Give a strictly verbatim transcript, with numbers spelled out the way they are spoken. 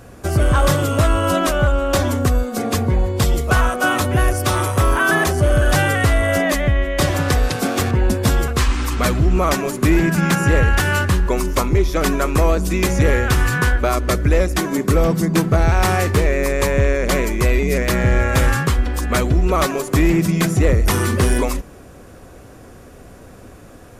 My woman must be this, yeah. Confirmation I must this, yeah. Baba bless me, we block, we go by there, yeah, yeah. My woman must be this, yeah.